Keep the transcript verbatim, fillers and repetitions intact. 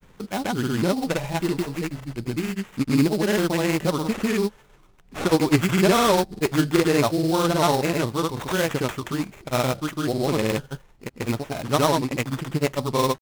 After you know that happiness will take you to the beach, you know what they're playing cover two. So if you know that you're getting a four dollar and a vertical scratch up for free, uh, free one there in the flat zone, and you can cover both.